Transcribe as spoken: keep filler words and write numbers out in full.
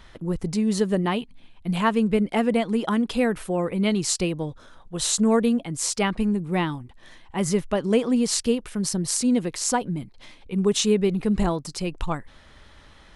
with the dews of the night, and having been evidently uncared for in any stable, was snorting and stamping the ground, as if but lately escaped from some scene of excitement in which he had been compelled to take part.